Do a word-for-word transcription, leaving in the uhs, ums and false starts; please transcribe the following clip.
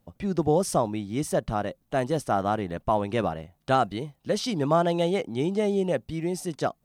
ပြုသဘောဆောင်ပြီးရေးဆက်ထားတဲ့တန်ချက်စာသားတွေလည်းပါဝင်ခဲ့ပါတယ်။ဒါအပြင်လက်ရှိမြန်မာနိုင်ငံရဲ့ငြိမ်းချမ်းရေးနဲ့ပြည်တွင်းစစ်ကြောင့်